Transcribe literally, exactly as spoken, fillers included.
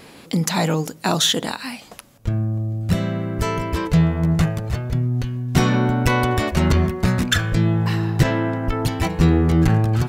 entitled El Shaddai.